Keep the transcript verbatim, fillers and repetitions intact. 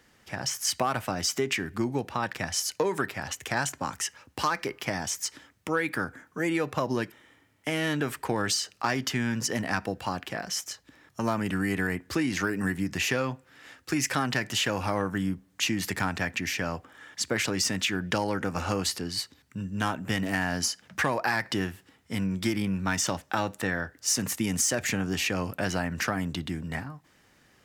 Spotify, Stitcher, Google Podcasts, Overcast, CastBox, Pocket Casts, Breaker, Radio Public, and of course, iTunes and Apple Podcasts. Allow me to reiterate, please rate and review the show. Please contact the show however you choose to contact your show, especially since your dullard of a host has not been as proactive in getting myself out there since the inception of the show as I am trying to do now.